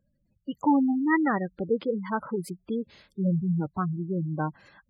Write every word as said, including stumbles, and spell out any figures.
eco ꯂꯥꯏꯅꯥ ꯅꯥꯔꯛꯄꯗꯒꯤ ꯑꯩꯍꯥꯛ ꯍꯧꯖꯤꯛꯇꯤ ꯂꯝꯕꯤ ꯃꯄꯥꯟꯗ ꯌꯣꯟꯕ